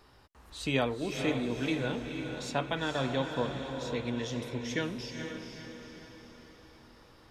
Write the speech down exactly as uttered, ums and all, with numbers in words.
Si a algú se li oblida, sap anar al lloc on, seguint les instruccions.